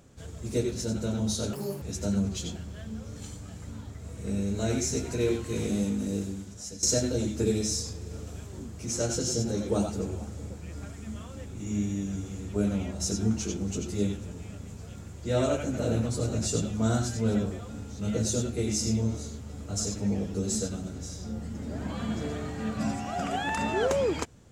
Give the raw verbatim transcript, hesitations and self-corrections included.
y que presentamos esta noche. Eh, la hice creo que en el sesenta y tres, quizás sesenta y cuatro, y bueno, hace mucho, mucho tiempo. Y ahora cantaremos la canción más nueva, una canción que hicimos hace como dos semanas.